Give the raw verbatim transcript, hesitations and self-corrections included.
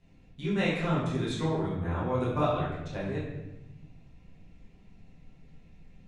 You may come to the storeroom now, or the butler can check it.